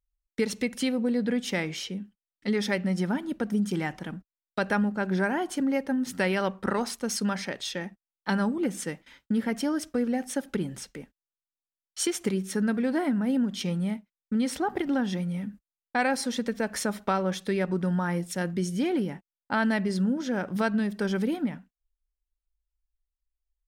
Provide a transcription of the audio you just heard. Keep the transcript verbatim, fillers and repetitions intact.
Перспективы были удручающие. Лежать на диване под вентилятором, потому как жара этим летом стояла просто сумасшедшая, а на улице не хотелось появляться в принципе. Сестрица, наблюдая мои мучения, внесла предложение. А раз уж это так совпало, что я буду маяться от безделья, а она без мужа в одно и в то же время...